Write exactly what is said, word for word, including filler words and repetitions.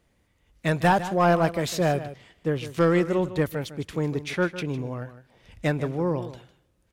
And that's why, like I said, there's very little difference between the church anymore and the world.